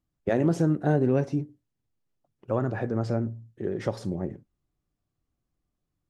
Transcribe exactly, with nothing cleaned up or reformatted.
يعني مثلا انا دلوقتي لو انا بحب مثلا شخص معين،